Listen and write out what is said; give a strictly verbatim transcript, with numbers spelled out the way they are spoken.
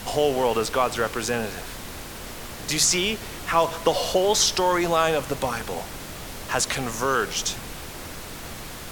the whole world as God's representative. Do you see how the whole storyline of the Bible has converged